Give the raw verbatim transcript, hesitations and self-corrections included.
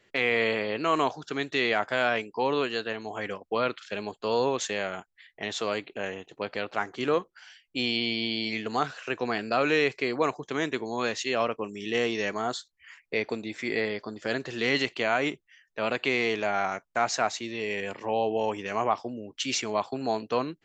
Eh, no, no, justamente acá en Córdoba ya tenemos aeropuertos, tenemos todo, o sea, en eso hay, eh, te puedes quedar tranquilo. Y lo más recomendable es que, bueno, justamente como decía ahora con mi ley y demás, eh, con, difi- eh, con diferentes leyes que hay, la verdad que la tasa así de robos y demás bajó muchísimo, bajó un montón.